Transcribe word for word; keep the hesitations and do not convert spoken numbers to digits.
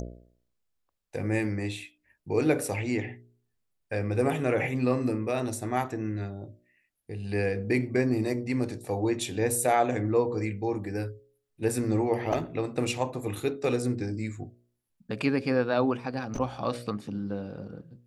تمام ماشي. بقول لك صحيح، آه، ما دام احنا رايحين لندن بقى، انا سمعت ان آه، ال- البيج بن هناك دي ما تتفوتش، اللي هي الساعة العملاقة دي، البرج ده لازم نروح. ها لو انت مش حاطه في الخطة لازم تضيفه. ده كده كده ده أول حاجة هنروحها أصلا في ال